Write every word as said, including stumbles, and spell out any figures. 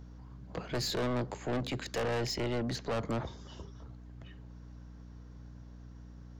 поросенок фунтик вторая серия бесплатно.